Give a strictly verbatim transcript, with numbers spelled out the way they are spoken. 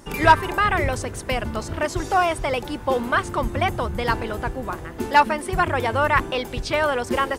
Lo afirmaron los expertos, resultó este el equipo más completo de la pelota cubana. La ofensiva arrolladora, el picheo de los grandes